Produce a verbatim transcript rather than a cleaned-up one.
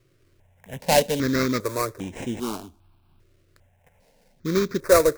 and type in the name of the monkey, C Z. We need to tell the